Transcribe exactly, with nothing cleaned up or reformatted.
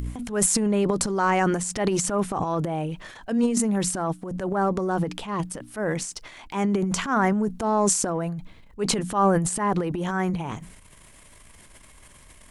Beth was soon able to lie on the study sofa all day, amusing herself with the well-beloved cats at first, and in time with Doll's sewing, which had fallen sadly behindhand.